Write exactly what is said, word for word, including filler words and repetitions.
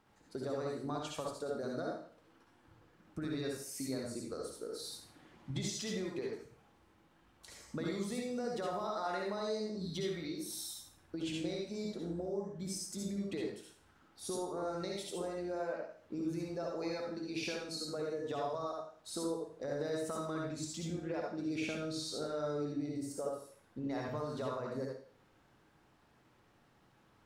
So Java is much faster than the previous C and C plus plus. Distributed. By using the Java R M I and E J Bs, which make it more distributed. So uh, next, when you are using the web applications by the Java, so uh, there are some uh, distributed applications uh, will be discussed in advanced Java.